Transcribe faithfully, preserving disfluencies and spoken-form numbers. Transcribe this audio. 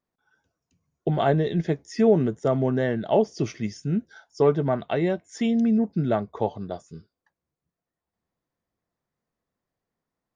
Um eine Infektion mit Salmonellen auszuschließen, sollte man Eier zehn Minuten lang kochen lassen.